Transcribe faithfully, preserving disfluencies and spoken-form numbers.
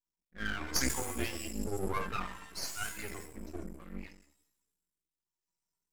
Eh, och sen kommer vi in på Sverige och